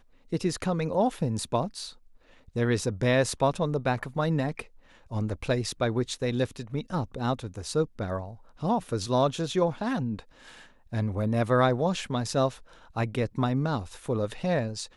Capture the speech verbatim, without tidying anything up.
It is coming off in spots. There is a bare spot on the back of my neck, on the place by which they lifted me up out of the soap barrel, half as large as your hand. And whenever I wash myself, I get my mouth full of hairs,